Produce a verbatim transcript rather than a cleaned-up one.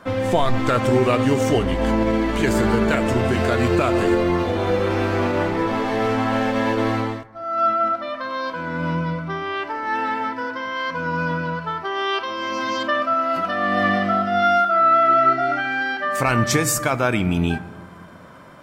Fan Teatru Radiofonic. Piese de teatru de calitate. Francesca da Rimini.